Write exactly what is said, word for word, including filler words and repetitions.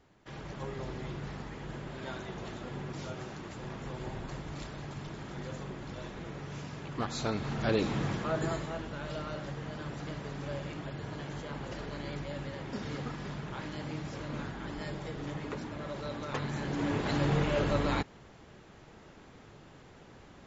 أحسن عليك. قال الله تعالى قال حدثنا مسلم بن إبراهيم حدثنا هشام حدثنا يحيى بن أبي كثير عن أبي مسلمة عن أبي بن مسلمة رضي الله عنه